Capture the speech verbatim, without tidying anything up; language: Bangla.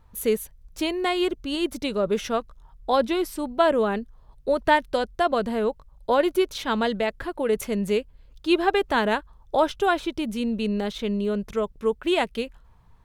চেন্নাইয়ের পিএইচডি গবেষক অজয় সুব্বারোয়ান ও তাঁর তত্ত্বাবধায়ক অরিজিৎ সামাল ব্যাখ্যা করেছেন যে কীভাবে তাঁরা অষ্টআশিটি জিন বিন্যাসের নিয়ন্ত্রক প্রক্রিয়াকে